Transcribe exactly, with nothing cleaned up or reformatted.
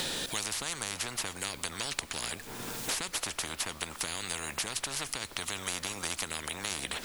Where the same agents have not been multiplied, substitutes have been found that are just as effective in meeting the economic need.